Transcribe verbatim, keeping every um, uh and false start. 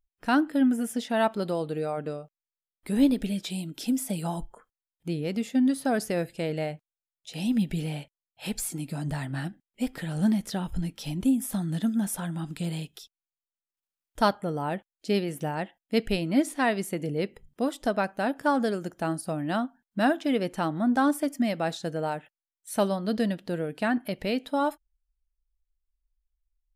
kan kırmızısı şarapla dolduruyordu. "Güvenebileceğim kimse yok," diye düşündü Cersei öfkeyle. "Jaime bile, hepsini göndermem ve kralın etrafını kendi insanlarımla sarmam gerek." Tatlılar, cevizler ve peynir servis edilip boş tabaklar kaldırıldıktan sonra Margaery ve Tommen dans etmeye başladılar. Salonda dönüp dururken epey tuhaf